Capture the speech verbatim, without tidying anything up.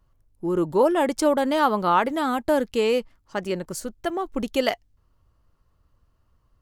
ஒரு கோல் அடிச்ச உடனே அவங்க ஆடின ஆட்டம் இருக்கே, அது எனக்கு சுத்தமா புடிக்கல.